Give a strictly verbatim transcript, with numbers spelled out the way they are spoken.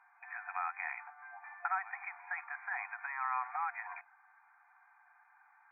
of our game, and I think it's safe to say that they are our largest